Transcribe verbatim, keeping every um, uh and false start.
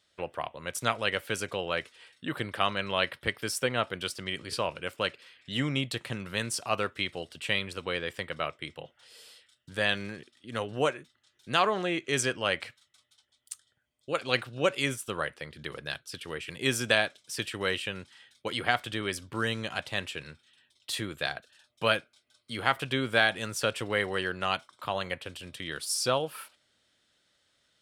problem. It's not like a physical, like, you can come and, like, pick this thing up and just immediately solve it. If, like, you need to convince other people to change the way they think about people, then, you know, what, not only is it, like, what, like, what is the right thing to do in that situation? Is that situation, what you have to do is bring attention to that, but you have to do that in such a way where you're not calling attention to yourself,